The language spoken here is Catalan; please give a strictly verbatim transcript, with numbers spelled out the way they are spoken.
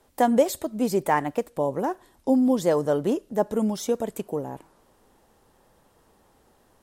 També es pot visitar en aquest poble un museu del vi de promoció particular.